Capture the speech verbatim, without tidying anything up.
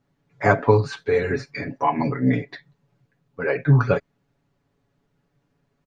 Apples, pears and pomegranate. But I do like